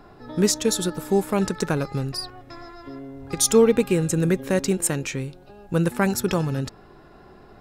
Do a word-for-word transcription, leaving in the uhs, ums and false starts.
Mistress was at the forefront of developments. Its story begins in the mid thirteenth century, when the Franks were dominant